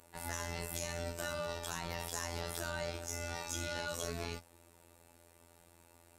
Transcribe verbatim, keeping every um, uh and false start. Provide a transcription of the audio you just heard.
Sale siendo, vaya, yo soy, y lo voy.